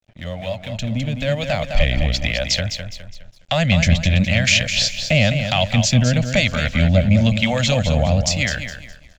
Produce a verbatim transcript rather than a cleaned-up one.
You're welcome to leave it there without paying, was the answer. I'm interested in airships, and I'll consider it a favor if you'll let me look yours over while it's here.